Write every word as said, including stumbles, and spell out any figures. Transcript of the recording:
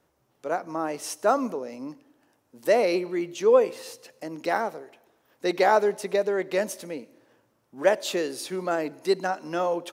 But at my stumbling, they rejoiced and gathered. They gathered together against me. Wretches whom I did not know